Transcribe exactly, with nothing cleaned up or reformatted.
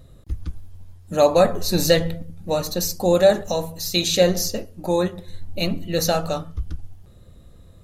Robert Suzette was the scorer of Seychelles' goal in Lusaka.